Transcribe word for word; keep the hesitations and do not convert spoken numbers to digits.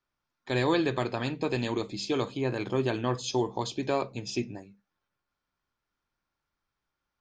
Creó el departamento de neurofisiología del Royal North Shore Hospital en Sídney.